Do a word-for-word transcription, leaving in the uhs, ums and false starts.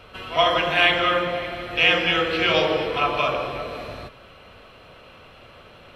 Marvin Hagler damn near killed my buddy.